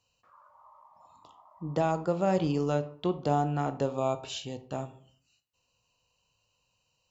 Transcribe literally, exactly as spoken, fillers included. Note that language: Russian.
Да, говорила, туда надо вообще-то.